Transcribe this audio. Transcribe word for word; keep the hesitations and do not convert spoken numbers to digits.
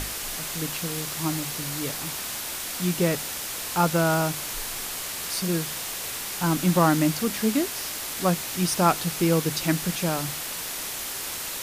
like literally a time of the year. You get other sort of um, environmental triggers, like you start to feel the temperature